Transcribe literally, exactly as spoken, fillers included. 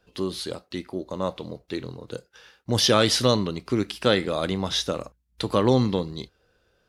ちょっとずつやっていこうかなと思っているので、もしアイスランドに来る機会がありましたら、とかロンドンに